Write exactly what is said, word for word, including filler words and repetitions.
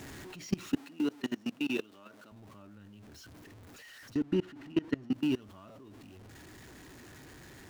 किसी फिक्री और तहजीबी अलगार का मुकाबला नहीं कर सकते। जब भी फिक्री तहजीबी अलगार होती है